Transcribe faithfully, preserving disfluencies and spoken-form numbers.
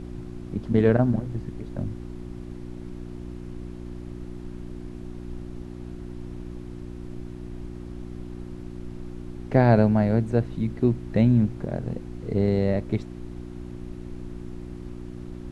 Tem que melhorar muito essa questão. Cara, o maior desafio que eu tenho, cara, é a questão